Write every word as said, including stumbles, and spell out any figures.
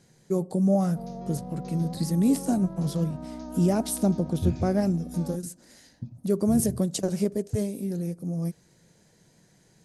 Yo cómo hago, pues porque nutricionista no soy y apps tampoco estoy pagando. Entonces yo comencé con ChatGPT y yo le dije como,